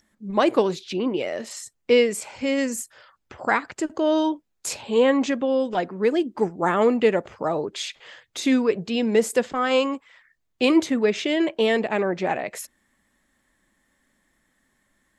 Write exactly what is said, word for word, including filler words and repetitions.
Michael's genius is his practical, tangible, like really grounded approach to demystifying intuition and energetics.